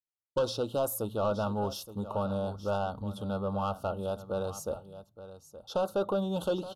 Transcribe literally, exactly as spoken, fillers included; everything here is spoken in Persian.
با شکسته که آدم رشد میکنه و میتونه به موفقیت برسه. شاید فکر کنید این خیلی